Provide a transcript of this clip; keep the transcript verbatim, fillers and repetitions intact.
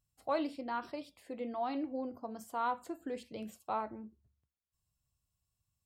Erfreuliche Nachricht für den neuen Hohen Kommissar für Flüchtlingsfragen.